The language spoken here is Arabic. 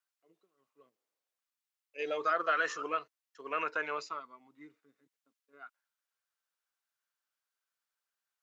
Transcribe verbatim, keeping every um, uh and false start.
ممكن اروح لها. إيه لو تعرض عليا شغلانه شغلانه تانية مثلا ابقى مدير في حته بتاع